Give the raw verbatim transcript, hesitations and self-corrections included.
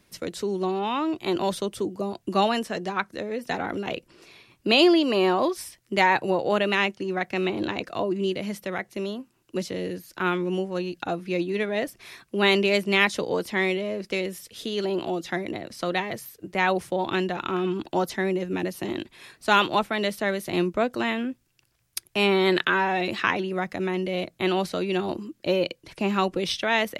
for too long, and also to go, going to doctors that are like mainly males that will automatically recommend like, oh, you need a hysterectomy, which is um, removal of your uterus, when there's natural alternatives, there's healing alternatives. So that's that will fall under um, alternative medicine. So I'm offering this service in Brooklyn, and I highly recommend it. And also, you know, it can help with stress.